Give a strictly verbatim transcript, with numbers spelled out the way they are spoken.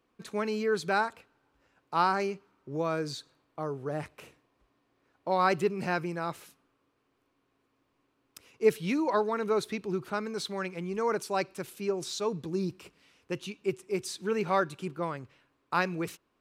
twenty years back, I was a wreck. Oh, I didn't have enough. If you are one of those people who come in this morning and you know what it's like to feel so bleak that you, it, it's really hard to keep going, I'm with you.